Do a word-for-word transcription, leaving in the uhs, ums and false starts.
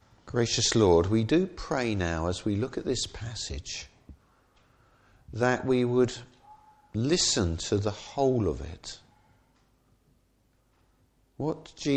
Gracious Lord, we do pray now as we look at this passage that we would listen to the whole of it. What Jesus